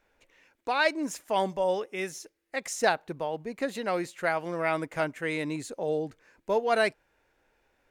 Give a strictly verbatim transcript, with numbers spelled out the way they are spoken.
Biden's fumble is acceptable because, you know, he's traveling around the country and he's old. But what I